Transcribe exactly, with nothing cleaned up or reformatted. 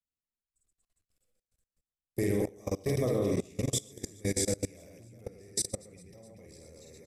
Però el tema religiós és més aviat un pretext per pintar un paisatge.